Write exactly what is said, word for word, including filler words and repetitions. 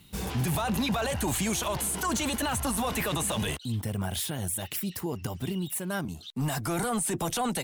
Dwa dni baletów już od sto dziewiętnaście złotych od osoby. Intermarché zakwitło dobrymi cenami. Na gorący początek